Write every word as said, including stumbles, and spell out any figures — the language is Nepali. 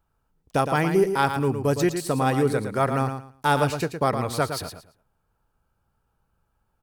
तपाईँले आफ्नो बजेट समायोजन गर्न आवश्यक पर्न सक्छ।